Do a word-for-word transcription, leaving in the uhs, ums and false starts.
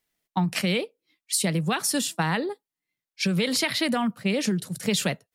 ancrée. Je suis allée voir ce cheval. Je vais le chercher dans le pré. Je le trouve très chouette.